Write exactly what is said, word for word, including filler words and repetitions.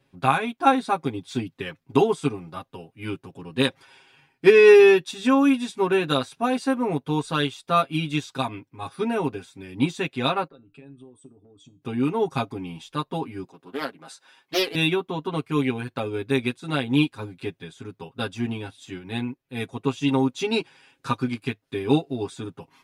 代替策についてどうするんだというところで、えー、地上イージスのレーダースパイセブンを搭載したイージス艦、まあ、船をですねに隻新たに建造する方針というのを確認したということであります。で、えー、与党との協議を経た上で月内に閣議決定すると、だじゅうにがつ中年、えー、今年のうちに閣議決定をすると